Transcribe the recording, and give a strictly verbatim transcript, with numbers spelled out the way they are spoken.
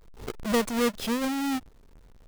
that we're curing